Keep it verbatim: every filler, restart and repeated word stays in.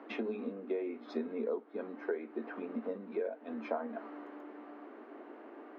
initially engaged in the opium trade between India and China.